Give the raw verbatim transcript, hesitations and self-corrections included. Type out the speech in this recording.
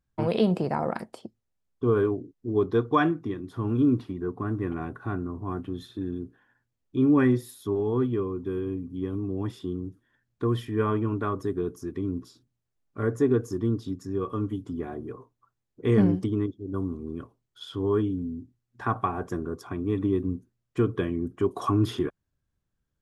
从硬体到软体。对，我的观点，从硬体的观点来看的话，就是因为所有的语言模型都需要用到这个指令集，而这个指令集只有 N V D I 有，A M D 那些都没有，所以它把整个产业链就等于就框起来。